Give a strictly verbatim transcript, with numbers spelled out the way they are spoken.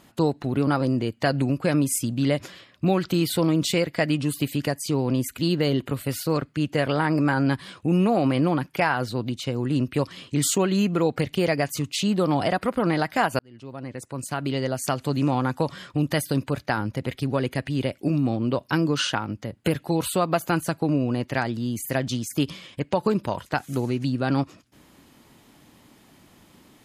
oppure una vendetta dunque ammissibile. Molti sono in cerca di giustificazioni, scrive il professor Peter Langman, un nome non a caso, dice Olimpio. Il suo libro Perché i ragazzi uccidono era proprio nella casa del giovane responsabile dell'assalto di Monaco, un testo importante per chi vuole capire un mondo angosciante, percorso abbastanza comune tra gli stragisti e poco importa dove vivano.